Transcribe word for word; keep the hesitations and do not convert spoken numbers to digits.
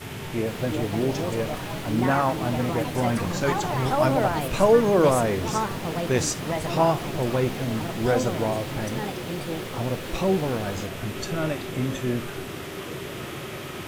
here, plenty of water here, and now I'm going to get grinding. So it's, I want to pulverize this half-awakened reservoir of pain. I want to pulverize it and turn it into